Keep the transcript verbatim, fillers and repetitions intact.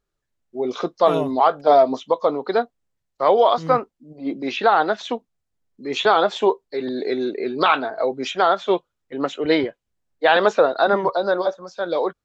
والخطه اه. المعده مسبقا وكده. فهو امم. اصلا بي- بيشيل على نفسه بيشيل على نفسه ال- ال- المعنى، او بيشيل على نفسه المسؤوليه. يعني مثلا انا امم. انا دلوقتي مثلا لو قلت